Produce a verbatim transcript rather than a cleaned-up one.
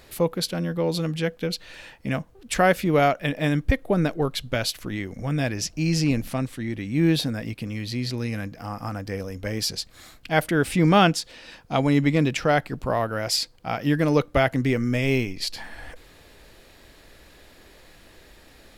focused on your goals and objectives, you know, try a few out and, and pick one that works best for you, one that is easy and fun for you to use and that you can use easily in a, uh, on a daily basis. After a few months, uh, when you begin to track your progress, uh, you're going to look back and be amazed